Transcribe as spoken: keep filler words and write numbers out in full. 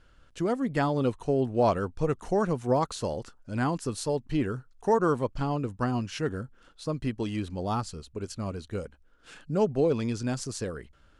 To every gallon of cold water, put a quart of rock salt, an ounce of saltpeter, quarter of a pound of brown sugar. Some people use molasses, but it's not as good. No boiling is necessary.